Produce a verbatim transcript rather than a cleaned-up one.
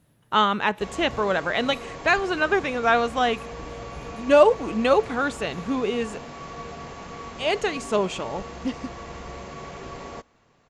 um, at the tip or whatever. And like, that was another thing that I was like, no, no person who is antisocial